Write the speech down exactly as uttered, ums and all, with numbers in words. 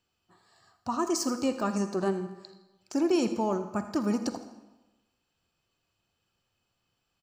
பாதி சுருட்டிய காகிதத்துடன் திருடியைப் போல் பட்டு வெடித்து